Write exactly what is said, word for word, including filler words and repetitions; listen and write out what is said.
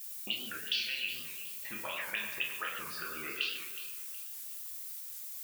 English to authentic reconciliation.